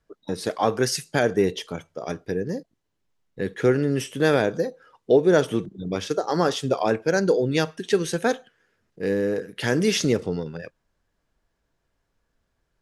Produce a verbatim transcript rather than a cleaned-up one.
Mesela agresif perdeye çıkarttı Alperen'i. E, Curry'nin üstüne verdi. O biraz durmaya başladı ama şimdi Alperen de onu yaptıkça bu sefer e, kendi işini yapamamaya.